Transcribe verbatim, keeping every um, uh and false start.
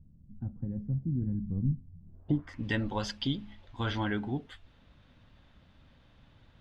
Après la sortie de l'album, Pete Dembrowski rejoint le groupe.